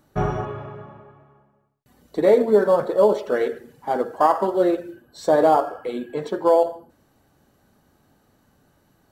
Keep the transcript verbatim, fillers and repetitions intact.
Today we are going to illustrate how to properly set up an integral